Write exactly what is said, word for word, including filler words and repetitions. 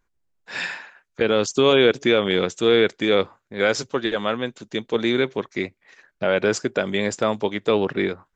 Pero estuvo divertido, amigo, estuvo divertido. Gracias por llamarme en tu tiempo libre porque la verdad es que también estaba un poquito aburrido.